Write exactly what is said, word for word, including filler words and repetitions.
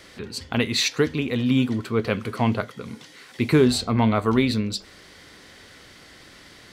and it is strictly illegal to attempt to contact them, because, among other reasons,